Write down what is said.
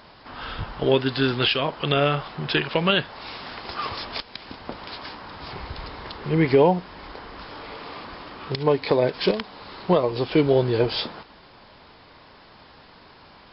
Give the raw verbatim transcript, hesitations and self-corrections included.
and what they did in the shop, and uh, we'll take it from there. Here we go. Here's my collection. Well, there's a few more in the house.